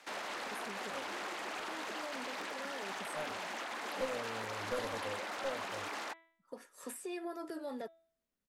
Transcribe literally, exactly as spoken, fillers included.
なるほど。欲しいもの部門だ